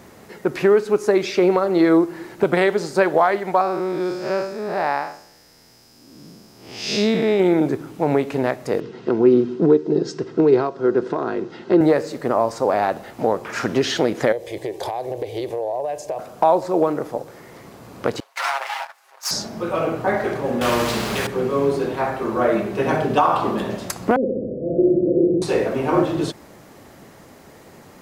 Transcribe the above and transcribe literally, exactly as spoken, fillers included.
The purists would say, shame on you. The behaviorists would say, why are you bothered? Shamed when we connected and we witnessed and we helped her define. And yes, you can also add more traditionally therapeutic, cognitive, behavioral, all that stuff. Also wonderful. But you gotta have this. But on a practical note, for those that have to write, that have to document, right. Say, I mean, how would you describe?